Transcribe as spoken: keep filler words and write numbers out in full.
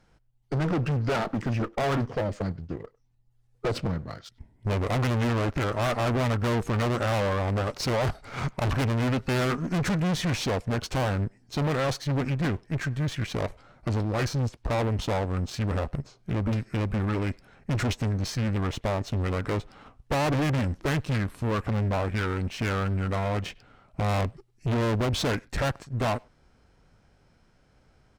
and then go do that because you're already qualified to do it. That's my advice. Love it. I'm going to mute right there. I, I want to go for another hour on that, so I, I'm going to mute it there. Introduce yourself next time someone asks you what you do. Introduce yourself as a licensed problem solver and see what happens. It'll be it'll be really interesting to see the response and where that goes. Bob Habian, thank you for coming by here and sharing your knowledge. Uh, your website, tact dot